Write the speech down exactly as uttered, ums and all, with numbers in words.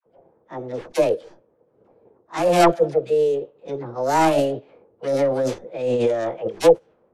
a mistake. I happened to be in Hawaii where there was a, uh, a book